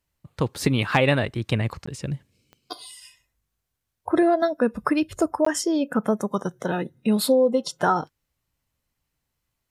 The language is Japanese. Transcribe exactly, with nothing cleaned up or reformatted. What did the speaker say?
トップスリーに入らないといけないことですよね。これはなんかやっぱクリプト詳しい方とかだったら予想できた